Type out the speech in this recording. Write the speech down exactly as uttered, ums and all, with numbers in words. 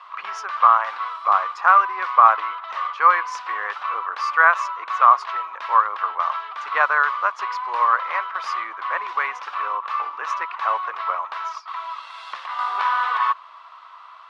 Peace of mind, vitality of body, and joy of spirit over stress, exhaustion, or overwhelm. Together, let's explore and pursue the many ways to build holistic health and wellness.